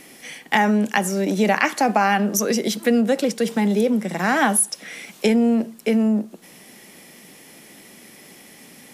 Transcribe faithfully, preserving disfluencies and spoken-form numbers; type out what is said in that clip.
Ähm, also jede Achterbahn. So, ich, ich bin wirklich durch mein Leben gerast in... in